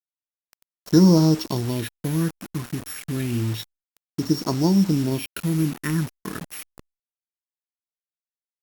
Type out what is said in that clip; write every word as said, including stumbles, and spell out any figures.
throughout a large part of its range. It is among the most common anthers.